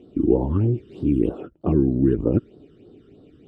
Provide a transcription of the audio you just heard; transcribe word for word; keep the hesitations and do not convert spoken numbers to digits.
Do I hear a river?